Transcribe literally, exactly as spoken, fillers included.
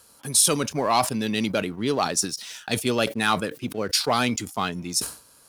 And so much more often than anybody realizes, I feel like now that people are trying to find these